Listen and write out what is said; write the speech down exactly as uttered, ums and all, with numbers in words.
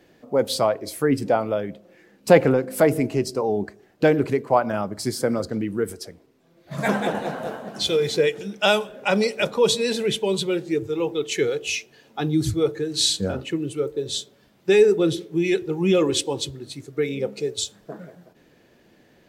Website is free to download. Take a look, faith in kids dot org. Don't look at it quite now because this seminar is going to be riveting. So they say. Uh, I mean, of course, it is a responsibility of the local church and youth workers yeah. and children's workers. They're the ones, we, the real responsibility for bringing up kids.